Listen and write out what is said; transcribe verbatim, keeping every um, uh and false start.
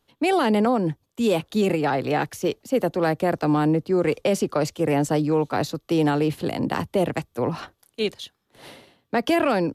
Millainen on tie kirjailijaksi? Siitä tulee kertomaan nyt juuri esikoiskirjansa julkaissut Tiina Liflendä. Tervetuloa. Kiitos. Mä kerroin